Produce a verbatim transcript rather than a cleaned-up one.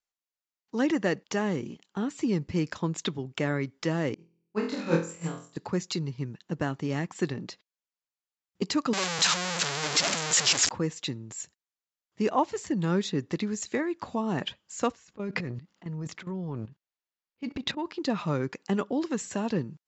Later that day, R C M P Constable Gary Day went to Hope's house to question him about the accident. It took a long time for him to answer his questions. The officer noted that he was very quiet, soft-spoken and withdrawn. He'd be talking to Hope and all of a sudden